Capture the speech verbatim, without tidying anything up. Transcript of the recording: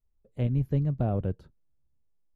anything about it.